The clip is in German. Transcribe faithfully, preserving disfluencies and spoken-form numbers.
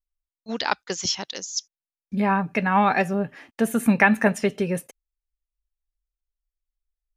gut abgesichert ist. Ja, genau. Also das ist ein ganz, ganz wichtiges